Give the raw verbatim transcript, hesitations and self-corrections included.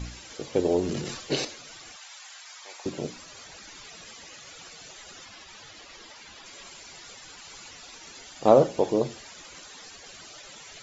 Ça serait drôle, mais écoutons. Ah ouais, pourquoi?